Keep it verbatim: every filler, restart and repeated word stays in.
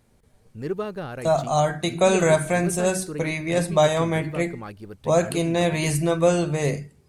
The article references previous biometric work in a reasonable way.